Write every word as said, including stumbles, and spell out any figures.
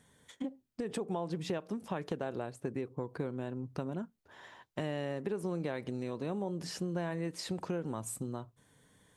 De çok malcı bir şey yaptım fark ederlerse diye korkuyorum yani muhtemelen. Ee, biraz onun gerginliği oluyor ama onun dışında yani iletişim kurarım aslında.